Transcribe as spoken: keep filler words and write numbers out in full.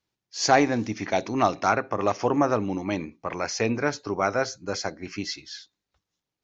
S'ha identificat un altar per la forma del monument per les cendres trobades de sacrificis.